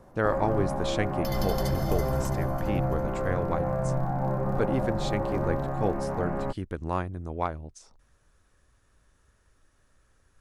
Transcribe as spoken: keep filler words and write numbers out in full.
There are always the Shanky colts who bolt the stampede where the trail widens, but even Shanky-legged colts learn to keep in line in the wilds.